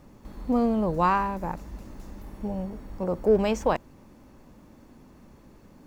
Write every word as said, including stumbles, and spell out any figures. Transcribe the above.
มึงหรือว่าแบบมึงหรือกูไม่สวย